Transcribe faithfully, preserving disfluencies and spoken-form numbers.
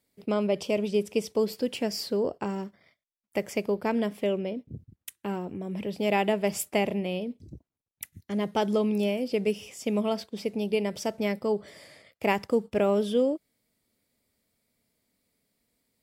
mám večer vždycky spoustu času a tak se koukám na filmy a mám hrozně ráda westerny a napadlo mě, že bych si mohla zkusit někdy napsat nějakou krátkou prózu.